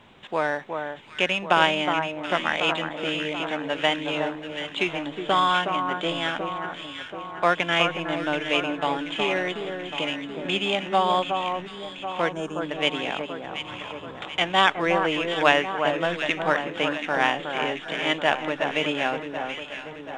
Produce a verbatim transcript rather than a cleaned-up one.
for getting buy-in from our agency and from the venue, choosing a song and the dance, organizing and motivating volunteers, getting media involved, coordinating the video. And that really was the most important thing for us, is to end up with a video